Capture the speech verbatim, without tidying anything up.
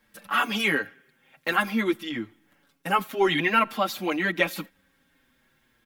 I'm here, and I'm here with you, and I'm for you, and you're not a plus one, you're a guest of